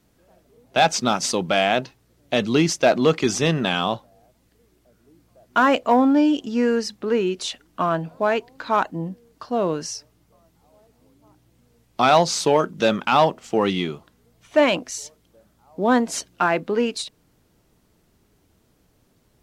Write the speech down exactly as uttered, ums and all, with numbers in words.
That's not so bad. At least that look is in now. I only use bleach on white cotton clothes. I'll sort them out for you. Thanks. Once I bleached